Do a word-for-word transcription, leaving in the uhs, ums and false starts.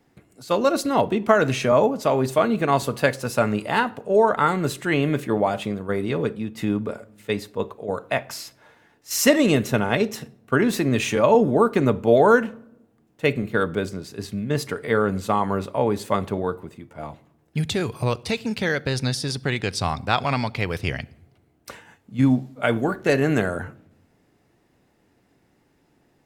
So let us know. Be part of the show. It's always fun. You can also text us on the app or on the stream if you're watching the radio at YouTube, Facebook, or X. Sitting in tonight, producing the show, working the board, taking care of business is Mister Aaron Zommers. Always fun to work with you, pal. You too. Although Taking Care of Business is a pretty good song. That one I'm okay with hearing. You, I worked that in there.